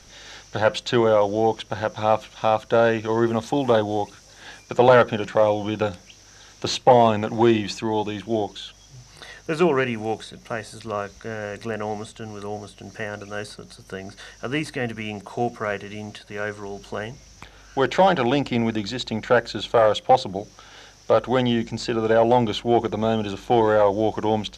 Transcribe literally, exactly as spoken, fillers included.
perhaps two hour walks, perhaps half half day or even a full day walk. But the Larapinta Trail will be the, the spine that weaves through all these walks. There's already walks at places like uh, Glen Ormiston with Ormiston Pound and those sorts of things. Are these going to be incorporated into the overall plan? We're trying to link in with existing tracks as far as possible, but when you consider that our longest walk at the moment is a four hour walk at Ormiston